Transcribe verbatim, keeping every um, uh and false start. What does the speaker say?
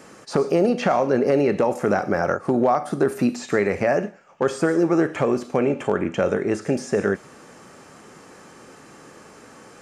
So any child, and any adult for that matter, who walks with their feet straight ahead, or certainly with their toes pointing toward each other, is considered